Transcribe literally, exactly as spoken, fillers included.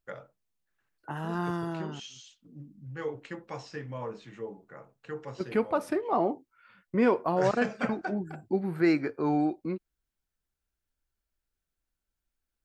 cara. Puta, o que eu, Ah, meu, o que eu passei mal nesse jogo, cara. O que eu o passei que eu mal, passei bicho. mal. Meu, a hora que o, o, o Veiga, o,